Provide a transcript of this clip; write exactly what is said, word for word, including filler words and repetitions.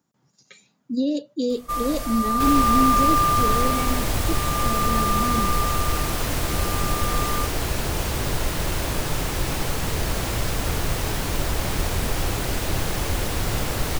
ஏ ஏ ஏ நாம் இன்று கேளனத்துப் பழமம்.